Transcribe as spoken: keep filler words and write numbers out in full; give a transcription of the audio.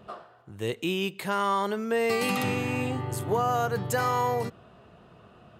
The economy is what I don't